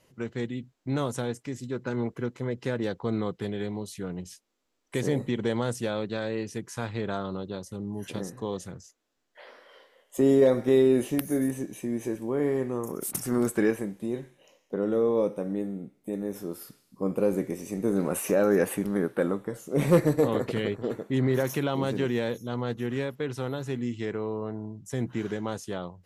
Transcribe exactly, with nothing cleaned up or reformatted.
Preferir, no, sabes que sí, yo también creo que me quedaría con no tener emociones. Que Sí, sentir demasiado ya es exagerado, ¿no? Ya son sí. muchas cosas. Sí, aunque sí tú dices, sí dices, bueno, sí me gustaría sentir, pero luego también tiene sus contras de que si sientes demasiado y así medio te locas. Ok, y mira que la Entonces, mayoría, la mayoría de personas eligieron sentir demasiado.